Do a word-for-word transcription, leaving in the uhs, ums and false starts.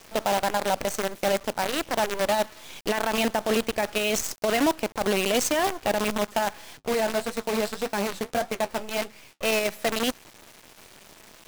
para ganar la presidencia de este país, para liberar la herramienta política que es Podemos, que es Pablo Iglesias, que ahora mismo está cuidando a sus hijos y a sus hijas en sus prácticas también eh, feministas.